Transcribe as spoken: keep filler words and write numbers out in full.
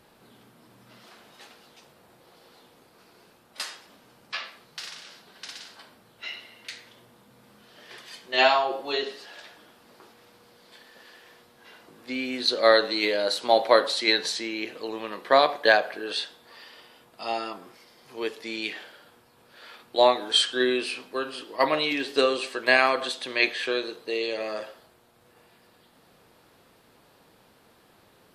Now with these are the uh, small part C N C aluminum prop adapters. Um, with the longer screws, we're just, I'm going to use those for now just to make sure that they uh,